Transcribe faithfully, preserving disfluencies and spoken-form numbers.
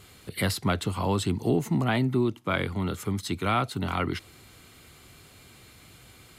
erstmal zu Hause im Ofen reintut, bei hundertfünfzig Grad, so eine halbe Stunde.